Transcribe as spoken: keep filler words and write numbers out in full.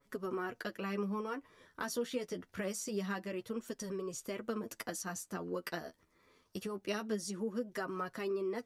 በማርቀቅ ላይ መሆኗን አሶሺየትድ ፕሬስ የሀገሪቱን ፍትህ ሚኒስቴር በመጥቀስ አስታወቀ። ኢትዮጵያ በዚሁ ህግ አማካኝነት